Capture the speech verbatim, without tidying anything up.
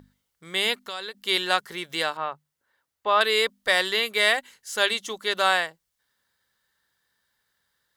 में कल्ल केला खरीदेआ हा पर एह् पैह्लें गै सड़ी चुके दा ऐ।